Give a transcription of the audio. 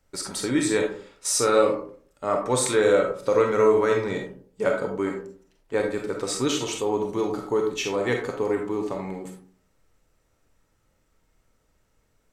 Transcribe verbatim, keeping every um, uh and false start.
в Советском Союзе с, после Второй мировой войны, якобы. Я где-то это слышал, что вот был какой-то человек, который был там